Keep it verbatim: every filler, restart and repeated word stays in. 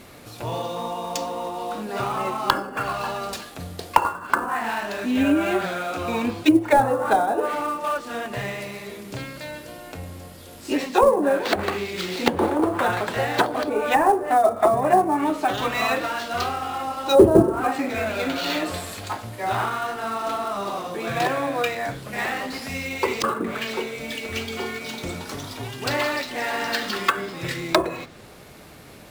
Y un pizca de sal. Y es todo, ¿verdad? Okay, ya ahora vamos a poner todos los ingredientes acá. Primero voy a poner